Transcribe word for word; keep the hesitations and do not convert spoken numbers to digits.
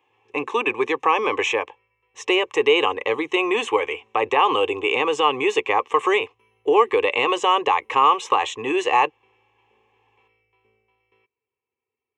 included with your Prime membership. Stay up to date on everything newsworthy by downloading the Amazon Music app for free, or go to amazon dot com slash news ad.